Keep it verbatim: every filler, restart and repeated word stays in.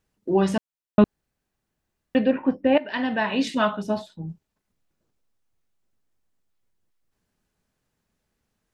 وسواء دول كتاب انا بعيش مع قصصهم.